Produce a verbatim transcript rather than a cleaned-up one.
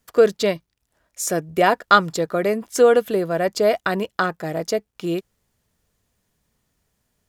करचें. सद्याक आमचेकडेन चड फ्लेवराचे आनी आकाराचे केक